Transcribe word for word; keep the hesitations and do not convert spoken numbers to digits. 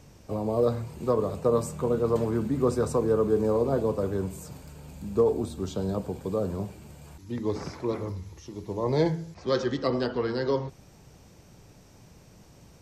No ale dobra, teraz kolega zamówił bigos, ja sobie robię mielonego, tak więc do usłyszenia po podaniu. Bigos z chlebem przygotowany. Słuchajcie, witam dnia kolejnego.